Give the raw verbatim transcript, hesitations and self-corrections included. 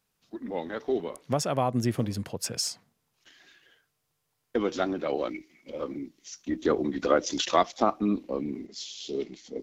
Guten Morgen, Herr Kober. Was erwarten Sie von diesem Prozess? Er wird lange dauern. Es geht ja um die dreizehn Straftaten. Es